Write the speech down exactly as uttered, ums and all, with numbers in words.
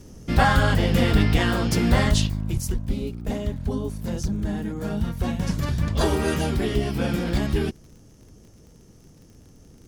Riding in a gown to match. It's the big bad wolf, as a matter of fact. Over the river and through